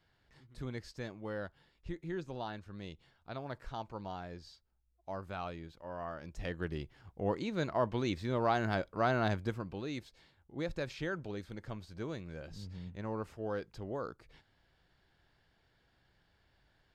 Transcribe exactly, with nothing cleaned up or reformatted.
mm-hmm. to an extent where here, here's the line for me. I don't want to compromise our values or our integrity or even our beliefs. You know, Ryan and I, Ryan and I have different beliefs. We have to have shared beliefs when it comes to doing this mm-hmm. in order for it to work.